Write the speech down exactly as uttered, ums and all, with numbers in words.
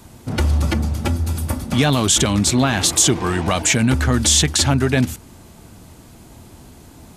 Yellowstone's last super eruption occurred six hundred